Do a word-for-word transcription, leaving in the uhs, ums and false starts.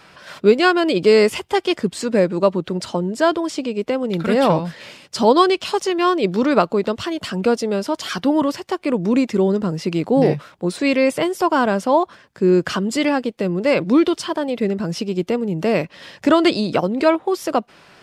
왜냐하면 이게 세탁기 급수 밸브가 보통 전자동식이기 때문인데요. 그렇죠. 전원이 켜지면 이 물을 막고 있던 판이 당겨지면서 자동으로 세탁기로 물이 들어오는 방식이고 네. 뭐 수위를 센서가 알아서 그 감지를 하기 때문에 물도 차단이 되는 방식이기 때문인데 그런데 이 연결 호스가